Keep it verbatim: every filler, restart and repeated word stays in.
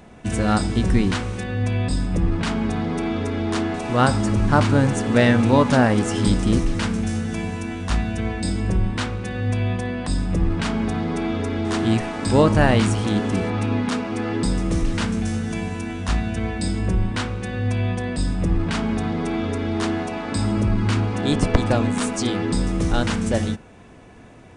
率は低い。What happens when water is heated? イフ water is heated. It becomes steam and the